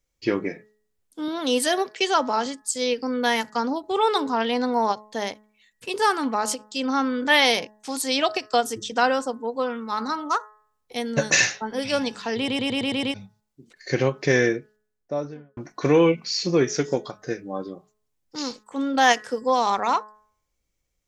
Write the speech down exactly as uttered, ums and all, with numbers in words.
기억에. 음, 이재모 피자 맛있지. 근데 약간 호불호는 갈리는 것 같아. 피자는 맛있긴 한데, 굳이 이렇게까지 기다려서 먹을 만한가? 에는 약간 의견이 갈리리리리리리. 그렇게 따지면 그럴 수도 있을 것 같아. 맞아. 응, 근데 그거 알아?